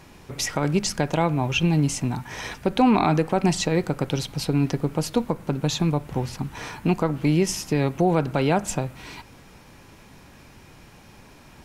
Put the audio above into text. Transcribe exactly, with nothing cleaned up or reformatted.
Психологическая травма уже нанесена. Потом адекватность человека, который способен на такой поступок, под большим вопросом. Ну, как бы есть повод бояться.